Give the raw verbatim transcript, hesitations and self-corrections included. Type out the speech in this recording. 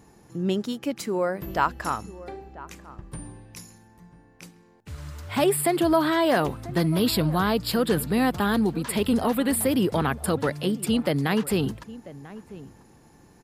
minky couture dot com. Hey Central Ohio! The nationwide Children's Marathon will be taking over the city on October eighteenth and nineteenth.